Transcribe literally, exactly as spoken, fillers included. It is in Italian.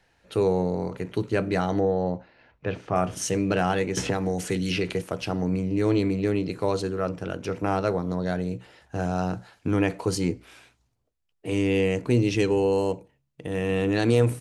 che tutti abbiamo per far sembrare che siamo felici e che facciamo milioni e milioni di cose durante la giornata, quando magari eh, non è così. E quindi dicevo, eh, nella mia